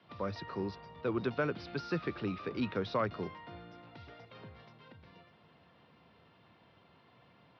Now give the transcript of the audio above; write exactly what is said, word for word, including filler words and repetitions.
bicycles that were developed specifically for EcoCycle.